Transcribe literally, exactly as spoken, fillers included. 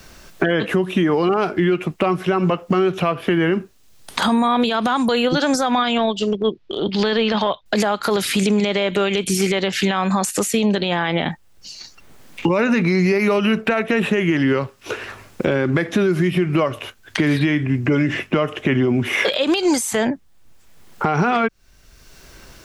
Evet, çok iyi. Ona YouTube'dan falan bakmanı tavsiye ederim. Tamam ya, ben bayılırım zaman yolculuklarıyla ha- alakalı filmlere, böyle dizilere falan hastasıyımdır yani. Bu arada geleceğe yolculuk derken şey geliyor. Ee, Back to the Future dört. Geleceğe dönüş dört geliyormuş. Emin misin? Ha ha.